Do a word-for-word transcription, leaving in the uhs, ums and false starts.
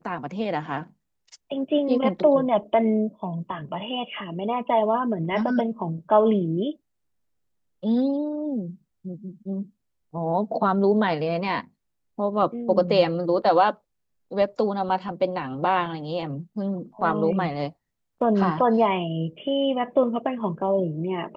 ต่างประเทศอะคะจริงๆเว็บตูที่คุณตูนนเนี่ยเป็นของต่างประเทศค่ะไม่แน่ใจว่าเหมือนน่าจะเป็นอ่าของเกาหลีอืมอืมอืมอืมอ๋อความรู้ใหม่เลยนะเนี่ยเพราะแบบอืปกติแอมมรู้แต่ว่าเว็บตูนเอามาทำเป็นหนังบ้างอะไรอย่างเงี้ยแอมเพิ่งคใช่วามรู้ใหม่เลยส่วนค่ะส่วนใหญ่ที่เว็บตูนเขาเป็นของเกาหลีเนี่ย